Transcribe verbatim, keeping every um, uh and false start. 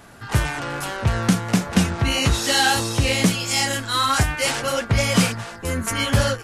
Picked up Kenny at an art deco deli in Zillow